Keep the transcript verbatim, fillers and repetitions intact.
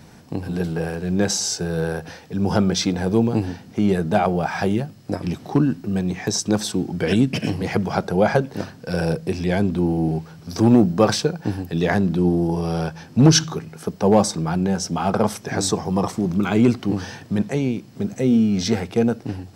للناس المهمشين هذوما هي دعوة حية نعم. لكل من يحس نفسه بعيد ما يحبه حتى واحد نعم. آه اللي عنده ذنوب برشا اللي عنده آه مشكل في التواصل مع الناس مع الرفض يحس روحه مرفوض من عائلته من أي من أي جهة كانت